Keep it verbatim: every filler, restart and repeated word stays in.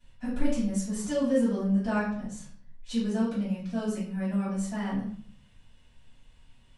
Her prettiness was still visible in the darkness. She was opening and closing her enormous fan.